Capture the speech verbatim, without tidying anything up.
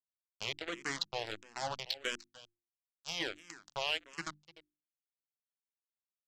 Major League Baseball has already spent years trying to